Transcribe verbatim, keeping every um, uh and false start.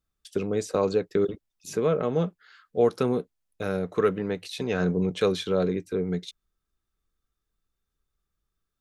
çalıştırmayı sağlayacak teorik bilgisi var ama ortamı e, kurabilmek için, yani bunu çalışır hale getirebilmek için